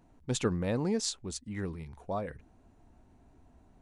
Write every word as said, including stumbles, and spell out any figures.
Mister Manlius was eagerly inquired.